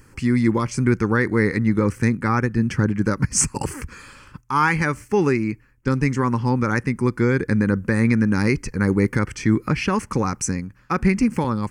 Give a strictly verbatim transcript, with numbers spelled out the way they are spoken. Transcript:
You, you watch them do it the right way, and you go, thank God I didn't try to do that myself. I have fully done things around the home that I think look good, and then a bang in the night, and I wake up to a shelf collapsing, a painting falling off